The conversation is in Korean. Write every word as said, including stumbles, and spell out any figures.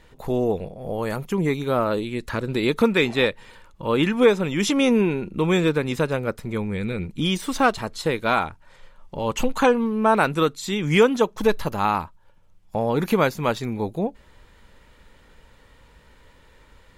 그 어, 양쪽 얘기가 이게 다른데 예컨대 이제 어, 일부에서는 유시민 노무현재단 이사장 같은 경우에는 이 수사 자체가 어, 총칼만 안 들었지 위헌적 쿠데타다. 어, 이렇게 말씀하시는 거고